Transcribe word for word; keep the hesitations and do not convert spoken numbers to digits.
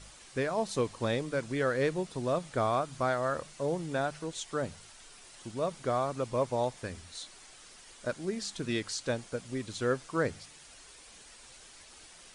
They also claim that we are able to love God by our own natural strength, to love God above all things, at least to the extent that we deserve grace.